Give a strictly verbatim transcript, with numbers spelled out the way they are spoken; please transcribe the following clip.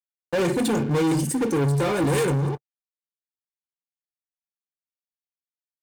Oye, escucha, me dijiste que te gustaba leer, ¿no?